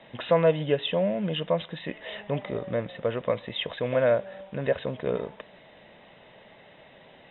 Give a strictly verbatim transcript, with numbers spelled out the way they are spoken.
Donc sans navigation, mais je pense que c'est... Donc, euh, même, c'est pas je pense, c'est sûr, c'est au moins la même version que...